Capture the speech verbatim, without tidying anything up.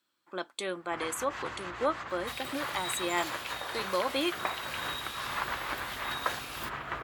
lập trường và đề xuất của Trung Quốc với các nước a sê an. Tuyên bố viết,